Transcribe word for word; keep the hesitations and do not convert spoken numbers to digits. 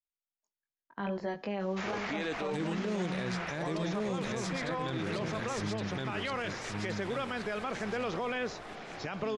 Els aqueus van They were known as Los aplausos mayores que seguramente al margen de los goles se han producido.